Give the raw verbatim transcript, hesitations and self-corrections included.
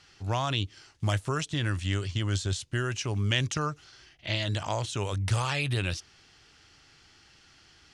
Ronnie, my first interview, he was a spiritual mentor and also a guide and a